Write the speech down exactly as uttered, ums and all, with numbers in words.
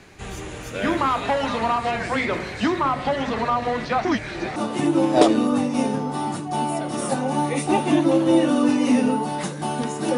You my opposer when I want freedom. You my opposer when I want justice. Um.